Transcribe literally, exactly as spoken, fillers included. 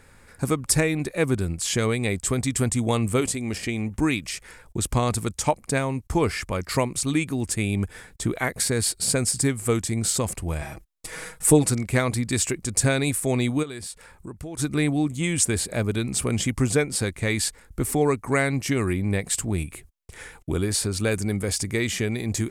have obtained evidence showing a twenty twenty-one voting machine breach was part of a top-down push by Trump's legal team to access sensitive voting software. Fulton County District Attorney Fani Willis reportedly will use this evidence when she presents her case before a grand jury next week. Willis has led an investigation into